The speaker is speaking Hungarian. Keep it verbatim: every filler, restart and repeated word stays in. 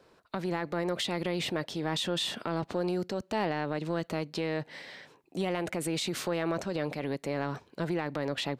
A világbajnokságra is meghívásos alapon jutottál el, vagy volt egy jelentkezési folyamat? Hogyan kerültél a, a világbajnokság